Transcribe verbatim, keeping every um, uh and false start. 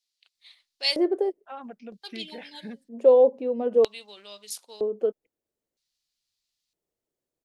वैसे पता है हाँ, मतलब सब ठीक है। ह्यूमर जोक ह्यूमर जो भी बोलो अब इसको तो